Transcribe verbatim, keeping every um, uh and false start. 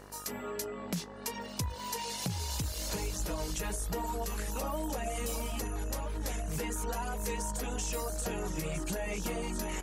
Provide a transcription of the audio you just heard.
Please don't just walk away. This life is too short to be playing